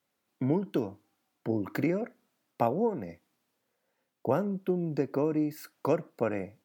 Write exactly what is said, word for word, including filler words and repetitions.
Multo pulchrior pavone, quantum decoris corpore